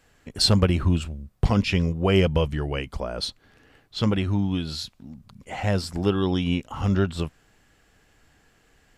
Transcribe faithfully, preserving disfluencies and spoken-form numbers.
somebody who's punching way above your weight class, somebody who is has literally hundreds of